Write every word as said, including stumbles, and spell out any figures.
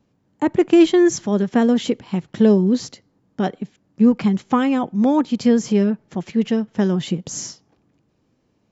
Applications for the fellowship have closed, but if you can find out more details here for future fellowships.